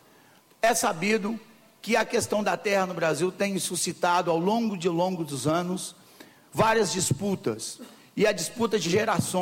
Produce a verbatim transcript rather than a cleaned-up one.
É sabido que a questão da terra no Brasil tem suscitado ao longo de longos anos várias disputas, e a disputa de gerações